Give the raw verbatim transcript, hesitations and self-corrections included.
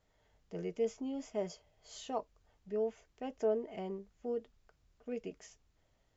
the latest news has shocked both patrons and food critics